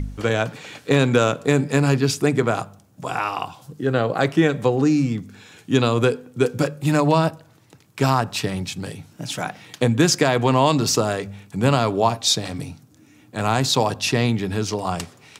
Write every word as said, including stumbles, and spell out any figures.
that. And, uh, and, and I just think about, wow, you know, I can't believe, you know, that, that, but you know what? God changed me. That's right. And this guy went on to say, and then I watched Sammy, and I saw a change in his life.